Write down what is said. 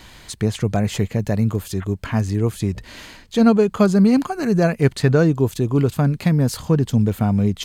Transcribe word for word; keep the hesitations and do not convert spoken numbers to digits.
اس بی اس رو برای شرکت در این گفتگو پذیرفتید. جناب کاظمی، امکان داره در ابتدای گفتگو لطفاً کمی از خودتون بفرمایید،